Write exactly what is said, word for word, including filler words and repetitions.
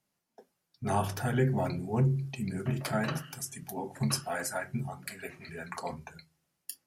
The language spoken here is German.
Nachteilig war nur die Möglichkeit, dass die Burg von zwei Seiten angegriffen werden konnte.